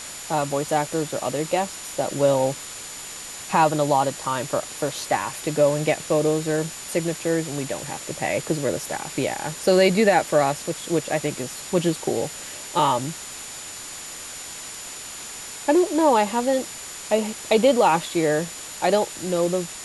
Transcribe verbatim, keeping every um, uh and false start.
uh, voice actors or other guests that will have an allotted time for, for staff to go and get photos or signatures, and we don't have to pay because we're the staff. Yeah. So they do that for us, which, which I think is, which is cool. Um, I don't know. I haven't, I, I did last year. I don't know the